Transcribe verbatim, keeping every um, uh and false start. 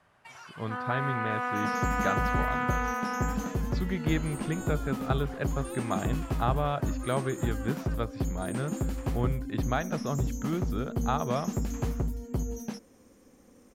und timingmäßig ganz woanders. Zugegeben klingt das jetzt alles etwas gemein, aber ich glaube, ihr wisst, was ich meine. Und ich meine das auch nicht böse, aber